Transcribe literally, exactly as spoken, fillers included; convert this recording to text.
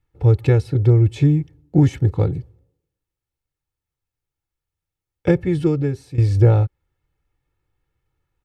پادکست داروچی گوش میکنید. اپیزود سیزده.